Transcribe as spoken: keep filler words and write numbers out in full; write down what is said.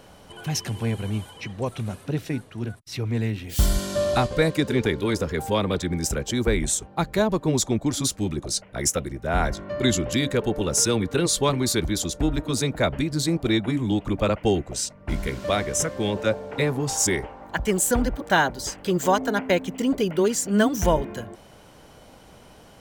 Faz campanha pra mim, te boto na prefeitura se eu me eleger. A P E C trinta e dois da reforma administrativa é isso. Acaba com os concursos públicos, a estabilidade, prejudica a população e transforma os serviços públicos em cabides de emprego e lucro para poucos. E quem paga essa conta é você. Atenção, deputados. Quem vota na P E C trinta e dois não volta.